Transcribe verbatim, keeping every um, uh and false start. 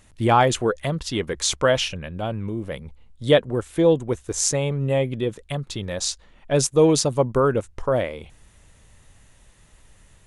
The eyes were empty of expression and unmoving, yet were filled with the same negative emptiness as those of a bird of prey.